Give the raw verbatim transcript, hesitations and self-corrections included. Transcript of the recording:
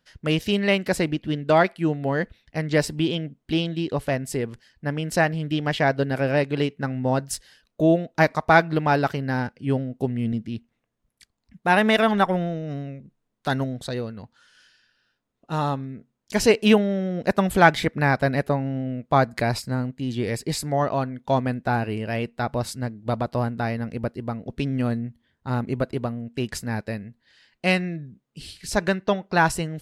May thin line kasi between dark humor and just being plainly offensive na minsan hindi masyado nare-regulate ng mods kung ay, kapag lumalaki na yung community. Para meron na akong tanong sa'yo, no? Um, kasi yung itong flagship natin, itong podcast ng T J S is more on commentary, right? Tapos nagbabatuhan tayo ng iba't ibang opinion, um, iba't ibang takes natin. And sa gantong klaseng